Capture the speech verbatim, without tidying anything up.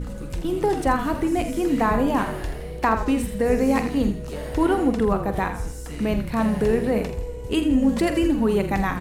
ᱤᱧ ᱫᱚ ᱡᱟᱦᱟᱸ ᱛᱤᱱᱟᱹᱜ ᱜᱤᱧ ᱫᱟᱲᱮᱭᱟᱜ ᱛᱟᱹᱯᱤᱥ ᱫᱟᱹᱲ ᱨᱮᱭᱟᱜ ᱜᱤᱧ ᱠᱩᱨᱩᱢᱩᱴᱩ ᱟᱠᱟᱫᱟ, ᱢᱮᱱᱠᱷᱟᱱ ᱫᱟᱹᱲ ᱨᱮ ᱤᱧ ᱢᱩᱪᱟᱹᱫ ᱤᱧ ᱦᱩᱭ ᱟᱠᱟᱱᱟ᱾